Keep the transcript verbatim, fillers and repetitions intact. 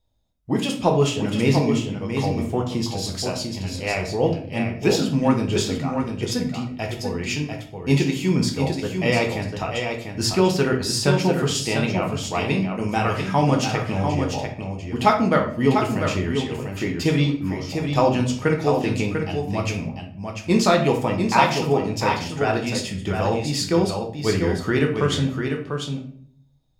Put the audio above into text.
We've just published an amazing new book called The Four Keys to Success in an A I World, and this is more than just a guide. It's a deep exploration into the human skills that A I can't touch, the skills that are essential for standing out and thriving, no matter how much technology evolves. We're talking about real differentiators here, like creativity, emotional intelligence, critical thinking, and much more. Inside, you'll find actionable insights and strategies to develop these skills, whether you're a creative person, creative person,